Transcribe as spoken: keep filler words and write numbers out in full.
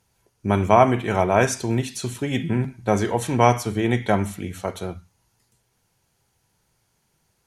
Man war mit ihrer Leistung nicht zufrieden, da sie offenbar zu wenig Dampf lieferte.